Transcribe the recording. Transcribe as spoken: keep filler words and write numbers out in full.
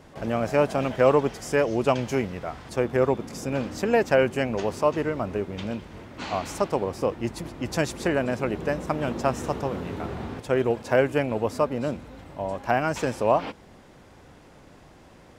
안녕하세요. 저는 베어로보틱스의 오정주입니다. 저희 베어로보틱스는 실내 자율주행 로봇 서비를 만들고 있는 스타트업으로서 이천십칠 년에 설립된 삼 년 차 스타트업입니다. 저희 로, 자율주행 로봇 서비는 어, 다양한 센서와